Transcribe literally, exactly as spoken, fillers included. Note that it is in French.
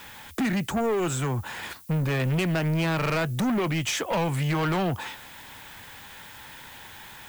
spirituoso de Nemanja Radulović au violon.